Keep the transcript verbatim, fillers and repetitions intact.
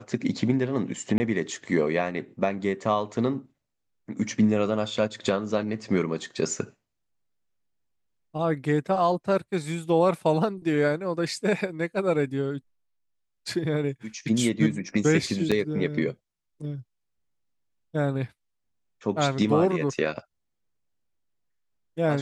artık iki bin liranın üstüne bile çıkıyor. Yani ben G T A altının üç bin liradan aşağı çıkacağını zannetmiyorum açıkçası. Aa, G T A altı herkes yüz dolar falan diyor yani. O da işte ne kadar ediyor? Yani üç bin yedi yüz-üç bin sekiz yüze üç bin beş yüz yakın yani. yapıyor. Evet. Yani Çok ciddi yani doğrudur. maliyet ya. Yani